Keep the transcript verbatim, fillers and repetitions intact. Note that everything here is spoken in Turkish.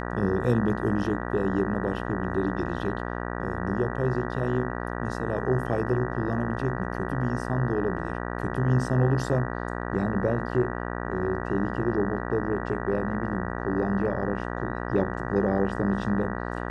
e, elbet ölecek veya yerine başka birileri gelecek. E, bu yapay zekayı mesela o faydalı kullanabilecek mi? Kötü bir insan da olabilir. Kötü bir insan olursa yani belki e, tehlikeli robotlar üretecek veya ne bileyim kullanacağı araç, yaptıkları araçların içinde